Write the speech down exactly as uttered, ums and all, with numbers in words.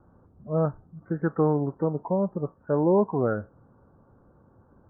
Ah, por que que eu tô lutando contra? Você é louco, velho?